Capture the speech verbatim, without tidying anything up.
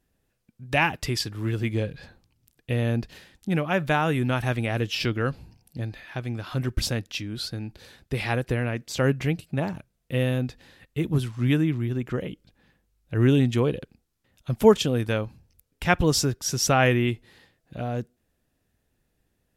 that tasted really good. And, you know, I value not having added sugar and having the one hundred percent juice, and they had it there, and I started drinking that. And it was really, really great. I really enjoyed it. Unfortunately, though, capitalistic society uh,